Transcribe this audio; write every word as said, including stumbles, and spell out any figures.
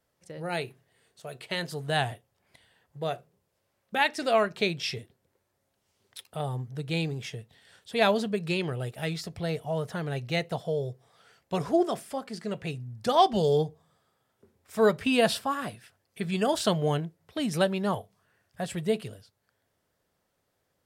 Right. So I canceled that. But back to the arcade shit. Um, the gaming shit. So yeah, I was a big gamer. Like I used to play all the time and I get the whole, but who the fuck is going to pay double for a P S five? If you know someone, please let me know. That's ridiculous.